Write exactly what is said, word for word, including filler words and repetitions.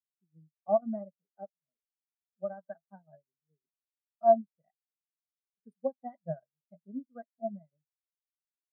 is automatically update what I've got highlighted in blue, uncheck. Because what that does is take any direct formatting